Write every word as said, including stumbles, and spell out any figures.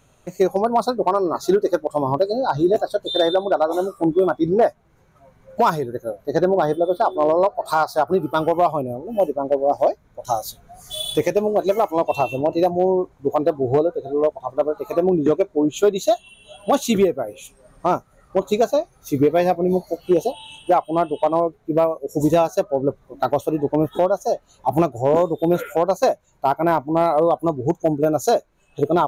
সেই সময়ত মই আচলতে দোকানত নাছিলোঁ তেখেত প্ৰথম আহোঁতে, কিন্তু আহিলে তাৰপিছত তেখেত আহিলে মোৰ দাদাজনে মোক ফোন কৰি মাতি দিলে, মই আহিলোঁ তেখেত তেখেতে মোক আহি পেলাই কৈছে আপোনালোকৰ লগত কথা আছে, আপুনি দীপাংকৰ পৰা হয় নাই? বোলো মই দীপাংকৰ পৰা হয়, কথা আছে। তেখেতে মোক মাতিলে বোলে আপোনাৰ কথা আছে। মই তেতিয়া মোৰ দোকানতে বহুৱালে তেখেতৰ লগত কথা পতা, তেখেতে মোক নিজকে পৰিচয় দিছে, মই চি বি আই পৰা আহিছোঁ হাঁ। মই ঠিক আছে চি বি আই পৰা আহিছে, আপুনি মোক কি আছে যে আপোনাৰ দোকানৰ কিবা অসুবিধা আছে, প্ৰব্লেম কাগজ পাতি ডকুমেণ্টছ ফ্ৰড আছে, আপোনাৰ ঘৰৰ ডকুমেণ্টছ ফ্ৰড আছে, তাৰ কাৰণে আপোনাৰ আৰু আপোনাৰ বহুত কমপ্লেইন আছে, সেইটো কাৰণে